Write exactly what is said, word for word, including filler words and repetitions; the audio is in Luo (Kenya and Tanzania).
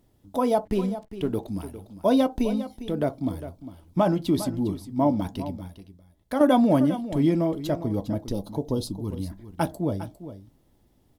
koya piny to dok malo, oya piny to dak malo. Mano chiwo sibuor ma omake gi bade. Kanoda muonye to yeno chako ywak matek kokoyo sibuor niya, akwayi